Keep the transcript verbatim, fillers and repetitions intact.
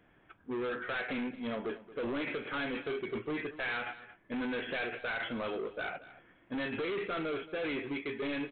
we were tracking, you know, the, the length of time it took to complete the task, and then their satisfaction level with that. And then based on those studies, we could then